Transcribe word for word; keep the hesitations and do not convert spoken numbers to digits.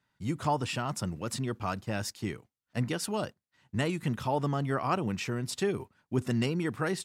You call the shots on what's in your podcast queue. And guess what? Now you can call them on your auto insurance too with the Name Your Price